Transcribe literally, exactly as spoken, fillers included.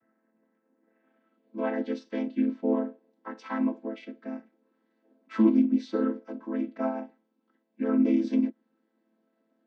Lord, I just thank you for our time of worship, God. Truly, we serve a great God. You're amazing.